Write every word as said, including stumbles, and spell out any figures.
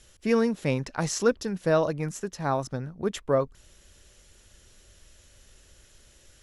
Feeling faint, I slipped and fell against the talisman, which broke.